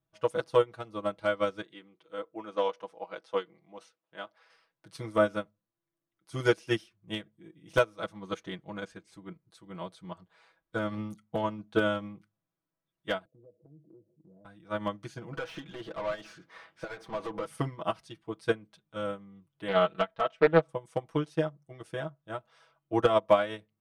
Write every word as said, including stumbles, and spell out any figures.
Stoff erzeugen kann, sondern teilweise eben äh, ohne Sauerstoff auch erzeugen muss. Ja? Beziehungsweise zusätzlich, nee, ich lasse es einfach mal so stehen, ohne es jetzt zu, zu genau zu machen. Ähm, und ähm, ja, dieser Punkt ist, ja, ich sage mal, ein bisschen unterschiedlich, aber ich, ich sage jetzt mal so bei fünfundachtzig Prozent ähm, der Laktatschwelle vom, vom Puls her ungefähr, ja, oder bei